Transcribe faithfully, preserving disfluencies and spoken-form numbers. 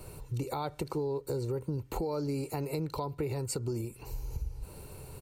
The article is written poorly and incomprehensibly.